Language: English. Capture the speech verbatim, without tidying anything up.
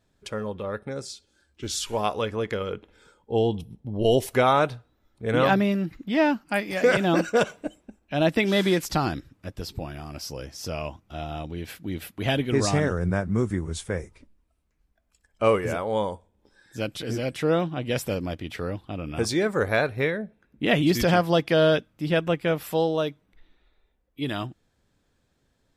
Eternal darkness, just swat like like a old wolf god, you know. Yeah, I mean, yeah, I yeah, you know, and I think maybe it's time at this point, honestly. So uh, we've we've we had a good His run. His hair in that movie was fake. Oh yeah, is that, well, is that is that true? I guess that might be true. I don't know. Has he ever had hair? Yeah, he used Did to you... have like a he had like a full like, you know.